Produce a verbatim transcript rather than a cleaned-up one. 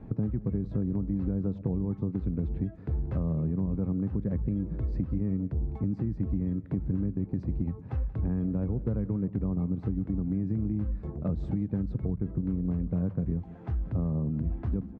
Thank you, Paresh sir. You know, these guys are stalwarts of this industry. Uh, you know, अगर हमने कुछ acting सीखी है, इन इनसे ही सीखी है, इनकी फिल्में देख के सीखी है. And I hope that I don't let you down, Amir sir. You've been amazingly uh, sweet and supportive to me in my entire career. Um, जब